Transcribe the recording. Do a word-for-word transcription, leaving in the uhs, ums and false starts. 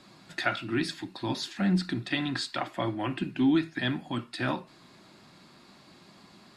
Categories for close friends containing stuff I want to do with them or tell